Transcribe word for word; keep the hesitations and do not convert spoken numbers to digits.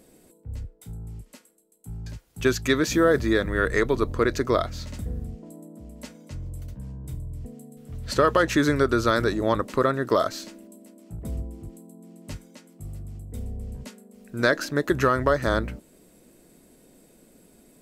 Just give us your idea and we are able to put it to glass. Start by choosing the design that you want to put on your glass. Next, make a drawing by hand.